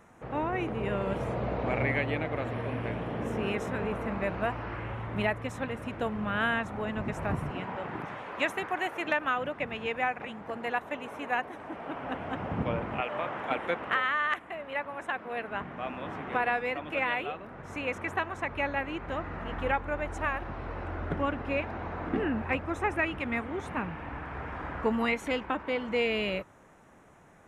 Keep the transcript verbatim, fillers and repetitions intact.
¡Ay, Dios! Barriga llena, corazón contento. Sí, eso dicen, ¿verdad? Mirad qué solecito más bueno que está haciendo. Yo estoy por decirle a Mauro que me lleve al rincón de la felicidad. ¿Al, al Pepco? Ah, mira cómo se acuerda. Vamos, si para ver qué hay. Sí, es que estamos aquí al ladito y quiero aprovechar porque hay cosas de ahí que me gustan, como es el papel de